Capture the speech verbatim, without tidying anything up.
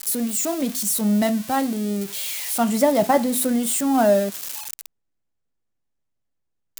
solutions, mais qui sont même pas les... Enfin, je veux dire, il n'y a pas de solution... Euh...